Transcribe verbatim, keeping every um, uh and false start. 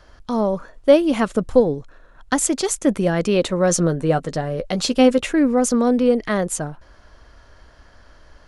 Oh, there you have the pull. I suggested the idea to Rosamond the other day, and she gave a true Rosamondian answer.